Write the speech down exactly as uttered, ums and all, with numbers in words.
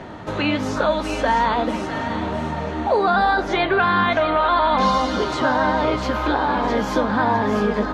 We're so sad. Was it right or wrong? We tried to fly so high that